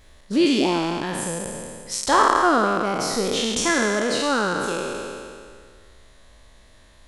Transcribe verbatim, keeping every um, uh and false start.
Lydia, I said, stop pulling that switch and tell me what is wrong with you.